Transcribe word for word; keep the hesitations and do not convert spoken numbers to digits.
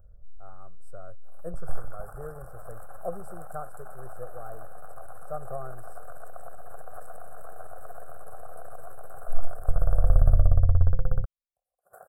Um, so, interesting though, very interesting. Obviously you can't stick to this that way. Sometimes